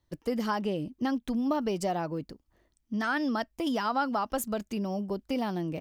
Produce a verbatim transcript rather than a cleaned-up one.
ಬರ್ತಿದ್ ಹಾಗೆ ನಂಗ್ ತುಂಬಾ ಬೇಜಾರಾಗೋಯ್ತು. ನಾನ್ ಮತ್ತೆ ಯಾವಾಗ್ ವಾಪಸ್ ಬರ್ತೀನೋ ಗೊತ್ತಿಲ್ಲ ನಂಗೆ.